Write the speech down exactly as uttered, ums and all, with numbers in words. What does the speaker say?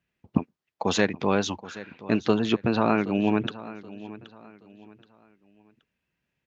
coser y todo eso. Entonces yo pensaba en algún momento